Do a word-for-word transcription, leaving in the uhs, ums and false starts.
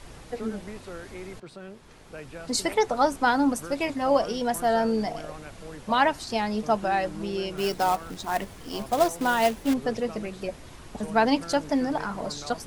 مش فكرة غصب عنهم، بس فكرة اللي هو ايه مثلا معرفش يعني طبع بي بيضعف مش عارف ايه، خلاص ما عارفين فطرة الرجال. بس بعدين اكتشفت ان لا، هو الشخص